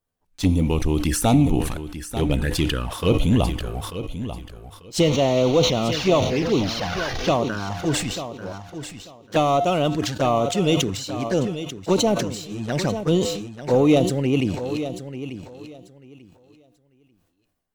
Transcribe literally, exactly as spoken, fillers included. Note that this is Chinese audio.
今天播出第三部分，由本台记者和平朗读。和平朗读。现在我想需要回顾一下赵的后续行动。赵当然不知道军委主席邓、国家主席杨尚昆、国务院总理李。